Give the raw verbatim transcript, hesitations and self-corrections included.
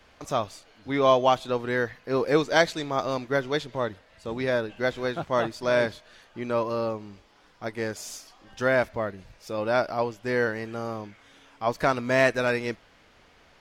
house. We all watched it over there. It, it was actually my um, graduation party. So we had a graduation party slash, you know, um, I guess draft party. So that I was there, and um, I was kind of mad that I didn't get